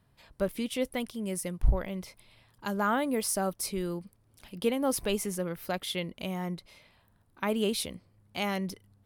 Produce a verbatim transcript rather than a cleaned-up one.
But future thinking is important. Allowing yourself to get in those spaces of reflection and ideation. And